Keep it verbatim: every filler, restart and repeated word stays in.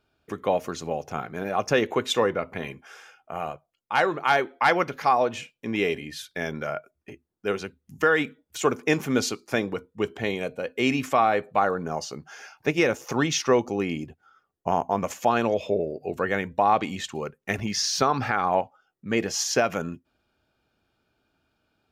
favorite golfers of all time. And I'll tell you a quick story about Payne. Uh, I, I, I went to college in the eighties, and uh, there was a very sort of infamous thing with, with Payne at the eighty-five Byron Nelson. I think he had a three-stroke lead uh, on the final hole over a guy named Bob Eastwood, and he somehow made a seven